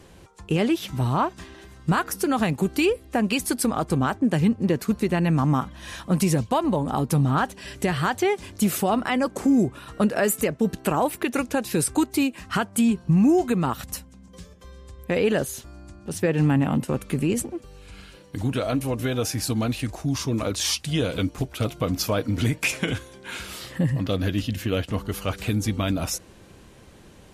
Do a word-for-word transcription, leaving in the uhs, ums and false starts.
Ehrlich wahr? Magst du noch ein Gutti? Dann gehst du zum Automaten da hinten, der tut wie deine Mama. Und dieser Bonbon-Automat, der hatte die Form einer Kuh. Und als der Bub draufgedrückt hat fürs Gutti, hat die Mu gemacht. Herr Ehlers, was wäre denn meine Antwort gewesen? Eine gute Antwort wäre, dass sich so manche Kuh schon als Stier entpuppt hat beim zweiten Blick. Und dann hätte ich ihn vielleicht noch gefragt, kennen Sie meinen Ast?